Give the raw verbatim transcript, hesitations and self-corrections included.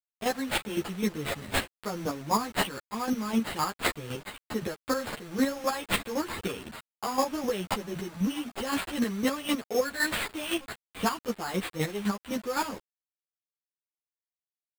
every stage of your business, from the launch your online shop stage to the first real-life store stage, all the way to the did we just hit a million orders stage. Shopify is there to help you grow.